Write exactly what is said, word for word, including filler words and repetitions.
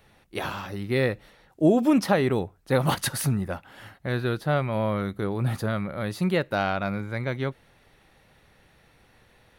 야, 이게 오 분 차이로 제가 맞췄습니다. 그래서 참, 어, 그 오늘 참 어, 신기했다라는 생각이요.